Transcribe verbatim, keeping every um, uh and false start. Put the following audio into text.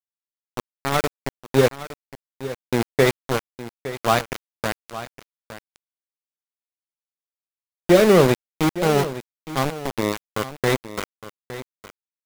Generally, people